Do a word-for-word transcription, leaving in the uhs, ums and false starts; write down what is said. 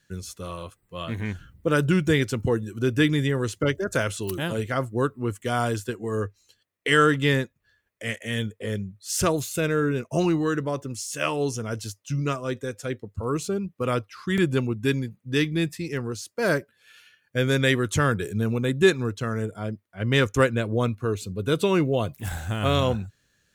and stuff. But mm-hmm. but I do think it's important. The dignity and respect, that's absolute. Yeah. Like I've worked with guys that were arrogant and, and and self-centered and only worried about themselves, and I just do not like that type of person. But I treated them with dign- dignity and respect, and then they returned it. And then when they didn't return it, I I may have threatened that one person, but that's only one. um